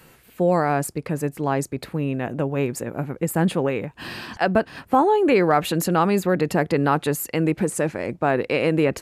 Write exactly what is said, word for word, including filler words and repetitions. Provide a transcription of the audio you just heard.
for us because it lies between the waves, essentially. But following the eruption, tsunamis were detected not just in the Pacific, but in the